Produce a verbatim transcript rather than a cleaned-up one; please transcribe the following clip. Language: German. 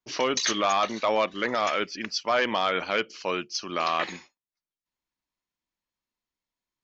voll zu laden dauert länger, als ihn zweimal halb voll zu laden.